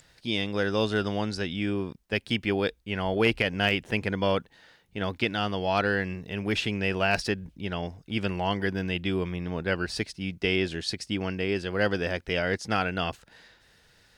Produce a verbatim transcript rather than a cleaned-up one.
ski angler, those are the ones that you that keep you you know awake at night, thinking about you know getting on the water and, and wishing they lasted you know even longer than they do. I mean, whatever sixty days or sixty-one days or whatever the heck they are, it's not enough.